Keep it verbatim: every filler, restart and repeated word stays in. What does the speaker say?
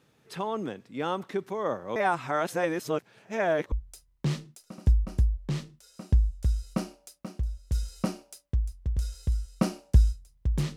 Atonement, Yom Kippur. Oh, yeah, I say this like, hey.